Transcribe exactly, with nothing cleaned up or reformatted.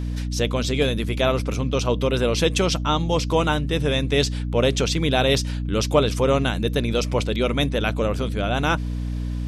Se consiguió identificar a los presuntos autores de los hechos, ambos con antecedentes por hechos similares, los cuales fueron detenidos posteriormente. La colaboración ciudadana